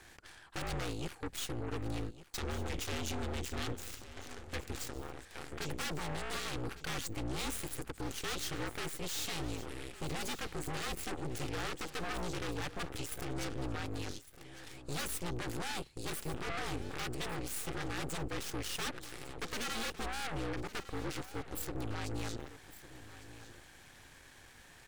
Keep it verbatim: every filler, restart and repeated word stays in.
а не на их общем уровне. Семейный change management. Когда вы меняем их каждый месяц, это получает широкое освещение, и люди, как вы знаете, уделяют этому невероятно пристальное внимание. Если бы вы, если бы мы продвинулись всего на один большой шаг, это, вероятно, не имело бы такого же фокуса внимания.